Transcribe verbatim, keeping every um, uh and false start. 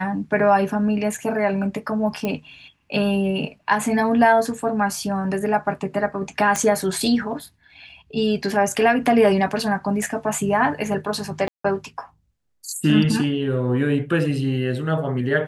pero hay familias que realmente como que eh, hacen a un lado su formación desde la parte terapéutica hacia sus hijos. Y tú sabes que la vitalidad de una persona con discapacidad es el proceso terapéutico. Sí, Ujú. sí, obvio. Y pues, y si es una familia